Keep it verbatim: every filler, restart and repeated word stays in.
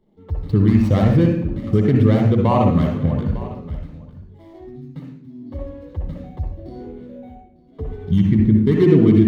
To resize it, click and drag the bottom right corner. You can configure the widget